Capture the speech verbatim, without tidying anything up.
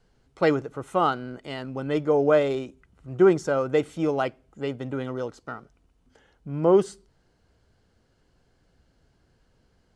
play with it for fun, and when they go away from doing so, they feel like they've been doing a real experiment. Most